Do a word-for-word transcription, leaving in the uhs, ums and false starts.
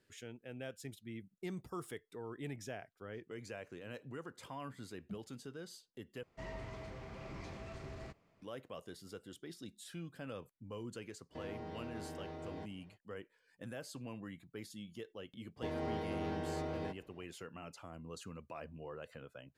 and that seems to be imperfect or inexact, right? Exactly. And whatever tolerances they built into this, it definitely like about this is that there's basically two kind of modes, I guess, of play. One is like the league, right? And that's the one where you can basically get like, you can play three games and then you have to wait a certain amount of time unless you want to buy more, that kind of thing.